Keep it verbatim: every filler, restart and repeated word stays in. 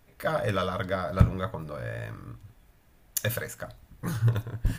e la, larga, la lunga quando è, è fresca.